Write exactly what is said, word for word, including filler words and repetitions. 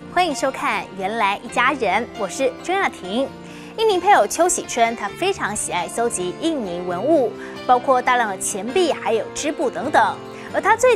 欢迎收看《原来一家人》，我是钟亚婷。印尼配偶邱喜春，他非常喜爱搜集印尼文物，包括大量的钱币，还有织布等等。而他最